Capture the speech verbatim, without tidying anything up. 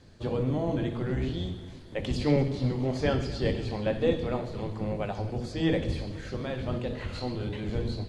L'environnement, de l'écologie, la question qui nous concerne, c'est aussi la question de la dette. Voilà, on se demande comment on va la rembourser, la question du chômage, vingt-quatre pour cent de, de jeunes sont